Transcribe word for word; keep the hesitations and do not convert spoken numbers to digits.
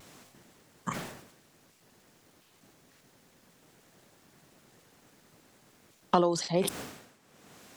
خلاص هاجي